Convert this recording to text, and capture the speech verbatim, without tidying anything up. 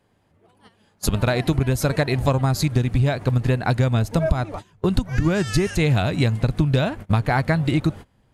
Sementara itu, berdasarkan informasi dari pihak Kementerian Agama setempat, untuk dua J C H yang tertunda maka akan diikut